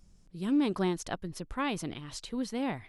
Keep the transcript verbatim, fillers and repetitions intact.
The young man glanced up in surprise and asked who was there.